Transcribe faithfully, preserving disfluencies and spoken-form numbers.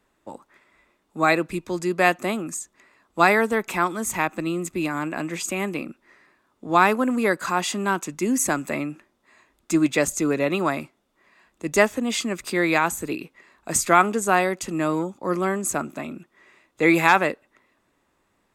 Why do people do bad things? Why are there countless happenings beyond understanding? Why, when we are cautioned not to do something, do we just do it anyway? The definition of curiosity, a strong desire to know or learn something. There you have it.